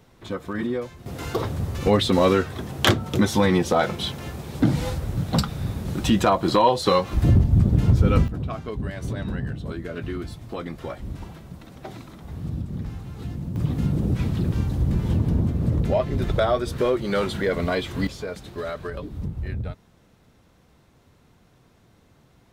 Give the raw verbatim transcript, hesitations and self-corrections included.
F radio, or some other miscellaneous items. The T-top is also set up for Taco Grand Slam riggers. All you got to do is plug and play. Walking to the bow of this boat, you notice we have a nice recessed grab rail here done.